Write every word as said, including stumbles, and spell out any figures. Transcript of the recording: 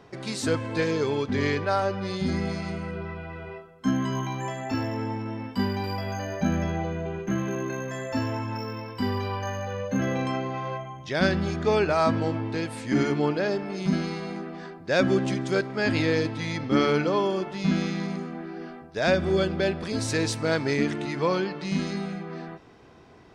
Kisepte o denani Tiens Nicolas, mon petit vieux, mon ami, d'avoue tu te veux te marier, dis-me l'odi. D'avoue une belle princesse, ma mère qui va le dire.